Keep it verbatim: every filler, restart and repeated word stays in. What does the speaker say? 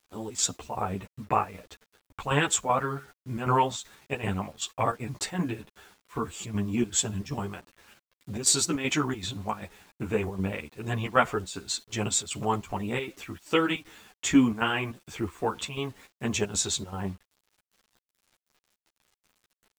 only supplied by it. Plants, water, minerals, and animals are intended for human use and enjoyment. This is the major reason why they were made. And then he references Genesis one twenty-eight through thirty, two nine through fourteen, and Genesis nine